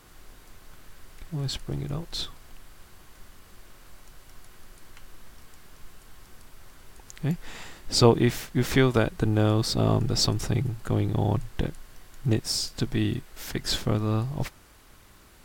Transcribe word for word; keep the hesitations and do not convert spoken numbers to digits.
Let's bring it out. Okay, so if you feel that the nails, um, there's something going on that needs to be fixed further, of